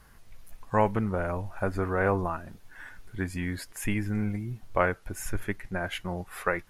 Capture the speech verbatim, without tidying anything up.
Robinvale has a rail line that is used seasonally by Pacific National Freight.